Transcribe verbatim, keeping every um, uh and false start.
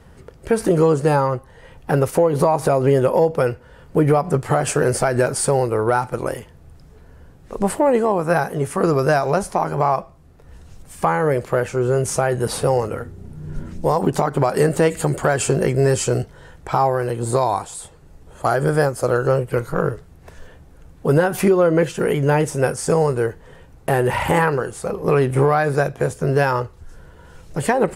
Piston goes down and the four exhaust valves begin to open, we drop the pressure inside that cylinder rapidly. But before we go with that, any further with that, let's talk about firing pressures inside the cylinder. Well, we talked about intake, compression, ignition, power, and exhaust. Five events that are going to occur. When that fuel air mixture ignites in that cylinder and hammers, that literally drives that piston down, the kind of